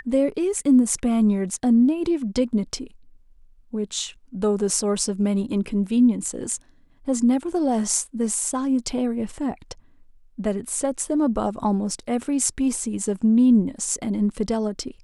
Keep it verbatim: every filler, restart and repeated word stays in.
There is in the Spaniards a native dignity, which, though the source of many inconveniences, has nevertheless this salutary effect, that it sets them above almost every species of meanness and infidelity.